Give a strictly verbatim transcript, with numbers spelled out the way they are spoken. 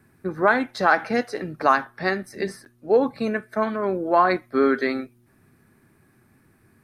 A white jacket and black pants is walking in front of a white building.